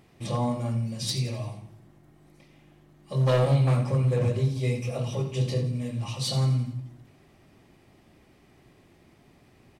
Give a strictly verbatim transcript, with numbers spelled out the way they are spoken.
سلطانا نصيرا. اللهم كن لوليك الحجة بن الحسن